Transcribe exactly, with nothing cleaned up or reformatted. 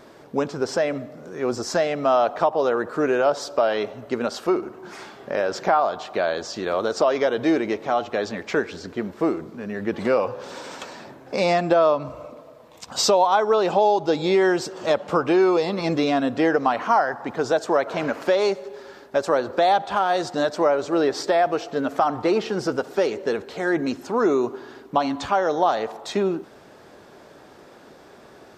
went to the same, it was the same uh, couple that recruited us by giving us food as college guys. You know, that's all you got to do to get college guys in your church is to give them food, and you're good to go. And um, so I really hold the years at Purdue in Indiana dear to my heart because that's where I came to faith, that's where I was baptized, and that's where I was really established in the foundations of the faith that have carried me through my entire life to